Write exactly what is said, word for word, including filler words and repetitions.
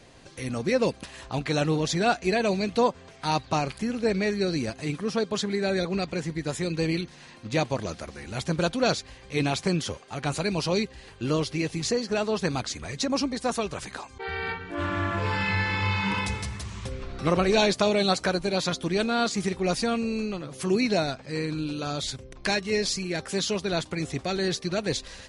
en Oviedo, aunque la nubosidad irá en aumento a partir de mediodía e incluso hay posibilidad de alguna precipitación débil ya por la tarde. Las temperaturas en ascenso. Alcanzaremos hoy los dieciséis grados de máxima. Echemos un vistazo al tráfico. Normalidad a esta hora en las carreteras asturianas y circulación fluida en las calles y accesos de las principales ciudades.